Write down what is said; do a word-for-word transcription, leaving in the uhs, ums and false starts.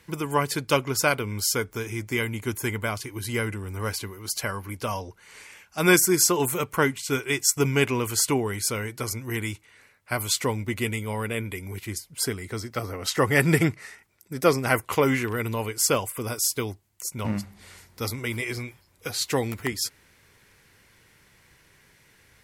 But the writer Douglas Adams said that he, the only good thing about it was Yoda and the rest of it was terribly dull. And there's this sort of approach that it's the middle of a story, so it doesn't really have a strong beginning or an ending, which is silly because it does have a strong ending. It doesn't have closure in and of itself, but that's still it's not mm. doesn't mean it isn't a strong piece.